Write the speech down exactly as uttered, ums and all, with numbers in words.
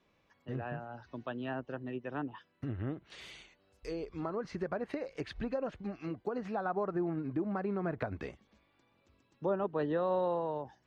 de la uh-huh. compañía transmediterránea. Uh-huh. Eh, Manuel, si te parece, explícanos cuál es la labor de un, de un marino mercante. Bueno, pues yo